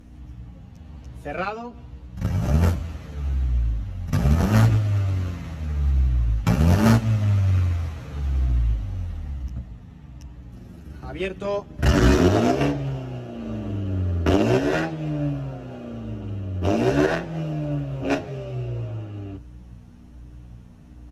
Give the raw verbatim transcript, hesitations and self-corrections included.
Cerrado. Abierto.